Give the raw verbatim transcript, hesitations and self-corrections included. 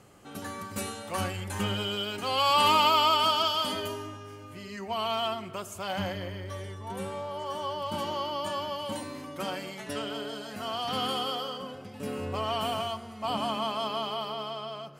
Cego, quem te não ama.